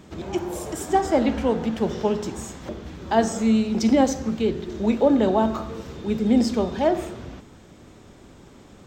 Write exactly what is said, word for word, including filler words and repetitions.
It's, it's just a little bit of politics. As the Engineers Brigade, we only work with the Ministry of Health